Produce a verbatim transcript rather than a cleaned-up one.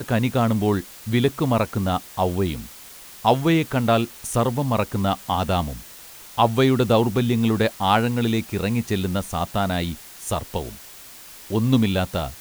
കനി കാണുമ്പോൾ വിലക്കു മറക്കുന്ന ഔവ്വയും ഔവ്വയെ കണ്ടാൽ സർവ്വം മറക്കുന്ന ആദാമും ഔവ്വയുടെ ദൗർബല്യങ്ങളുടെ ആഴങ്ങളിലേക്ക് ഇറങ്ങിച്ചെല്ലുന്ന സാത്താനായി സർപ്പവും ഒന്നുമില്ലാത്ത